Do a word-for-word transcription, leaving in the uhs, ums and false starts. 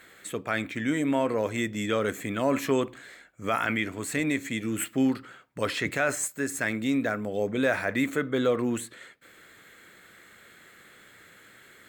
بیست و پنج کیلوی ما راهی دیدار فینال شد و امیرحسین فیروزپور با شکست سنگین در مقابل حریف بلاروس